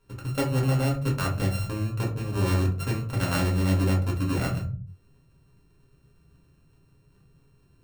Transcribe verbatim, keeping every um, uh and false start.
Penggunaan tetapnya untuk mengeluarkan penanganan yang quotidiana.